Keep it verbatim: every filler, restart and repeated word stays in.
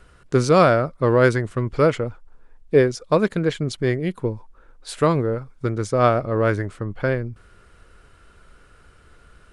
Desire arising from pleasure is, other conditions being equal, stronger than desire arising from pain.